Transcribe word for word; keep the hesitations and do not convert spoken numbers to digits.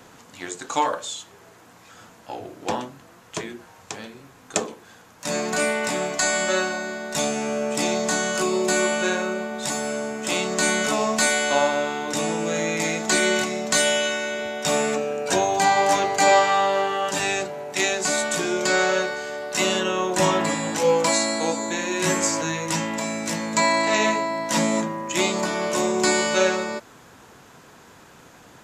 Here's the chorus. Oh, one, two, three, go. Jingle bells, jingle all the way. Oh, what fun it is to ride in a one-horse open sleigh. Hey, jingle bells.